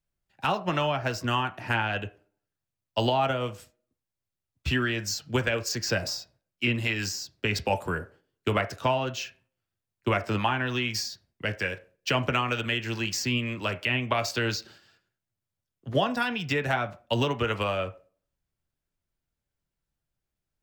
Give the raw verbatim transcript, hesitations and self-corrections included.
Alek Manoah has not had a lot of periods without success in his baseball career. Go back to college, go back to the minor leagues, back to jumping onto the major league scene like gangbusters. One time he did have a little bit of a